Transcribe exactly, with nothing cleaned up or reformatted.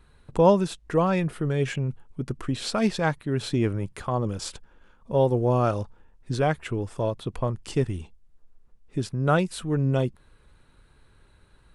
all this dry information with the precise accuracy of an economist, all the while his actual thoughts upon Kitty. His nights were night